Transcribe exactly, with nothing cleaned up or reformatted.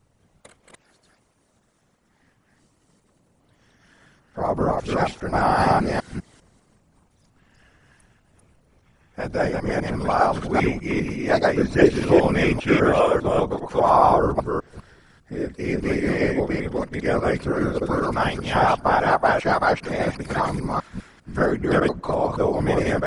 Proverbs chapter nine. And they mentioned last week the physical nature of the proverb. If they will be put together through the first nine chapters, and become very difficult, though many of